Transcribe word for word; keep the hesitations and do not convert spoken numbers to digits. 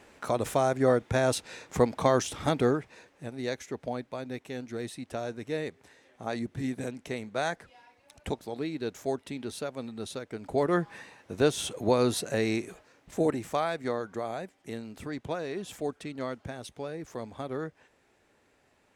Caught a five-yard pass from Karst Hunter, and the extra point by Nick Andrasey tied the game. I U P then came back, took the lead at fourteen to seven in the second quarter. This was a forty-five-yard drive in three plays, fourteen-yard pass play from Hunter,